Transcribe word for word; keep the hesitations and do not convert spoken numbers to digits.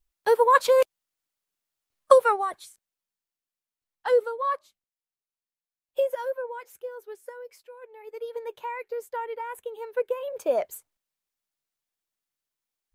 Overwatchers! Overwatch! Overwatch! His Overwatch skills were so extraordinary that even the characters started asking him for game tips.